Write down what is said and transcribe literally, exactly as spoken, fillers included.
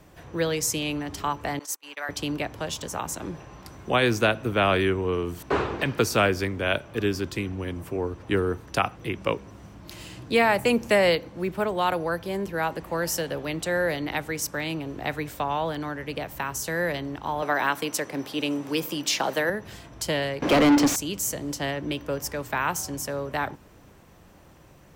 really seeing the top end speed of our team get pushed is awesome. Why is that the value of emphasizing that it is a team win for your top eight boat? Yeah, I think that we put a lot of work in throughout the course of the winter and every spring and every fall in order to get faster, and all of our athletes are competing with each other to get into seats and to make boats go fast, and so that